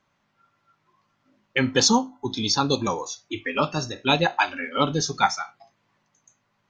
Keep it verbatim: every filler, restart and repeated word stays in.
Empezó utilizando globos y pelotas de playa alrededor de su casa.